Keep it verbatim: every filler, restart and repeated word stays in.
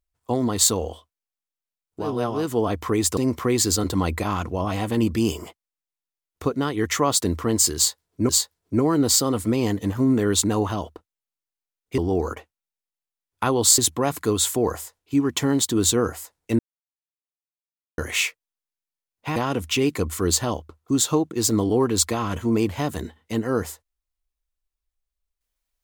O my soul. While I live will I praise the sing praises unto my God while I have any being. Put not your trust in princes, nor in the Son of Man in whom there is no help. The Lord. I will see his breath goes forth, he returns to his earth, and perish. God of Jacob for his help, whose hope is in the Lord is God who made heaven and earth.